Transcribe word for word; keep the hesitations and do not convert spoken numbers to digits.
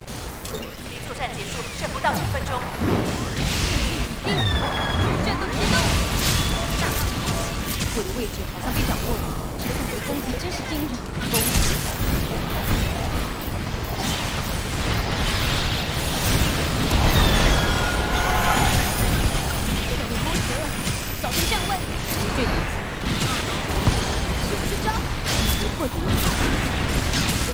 离作战结束剩不到几分钟。战斗启动。我的位置好像被掌握了，这次的攻击真是惊人。攻击。这个被攻击了，小心站位。这一次。出招，突破敌人。